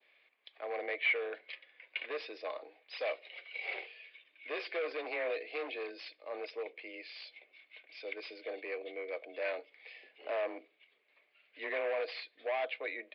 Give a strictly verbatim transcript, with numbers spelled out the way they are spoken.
I want to make sure this is on. So this goes in here and it hinges on this little piece, so this is going to be able to move up and down. Um, you're going to want to watch what you're